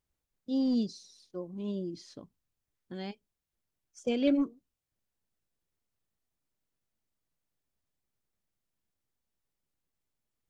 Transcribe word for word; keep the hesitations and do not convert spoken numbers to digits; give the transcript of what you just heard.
Isso, isso, né? Se ele,